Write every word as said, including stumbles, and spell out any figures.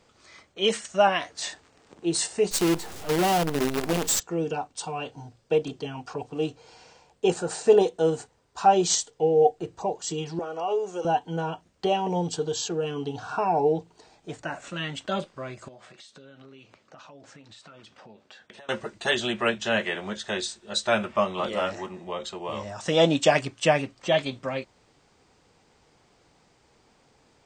If that is fitted around the, when it's screwed up tight and bedded down properly, if a fillet of paste or epoxy is run over that nut down onto the surrounding hull, if that flange does break off externally, the whole thing stays put. It can occasionally break jagged, in which case a standard bung like yeah. that wouldn't work so well. Yeah, I think any jagged, jagged, jagged break